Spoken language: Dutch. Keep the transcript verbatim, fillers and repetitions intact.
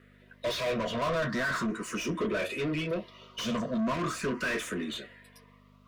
Als hij nog langer dergelijke verzoeken blijft indienen, zullen we onnodig veel tijd verliezen.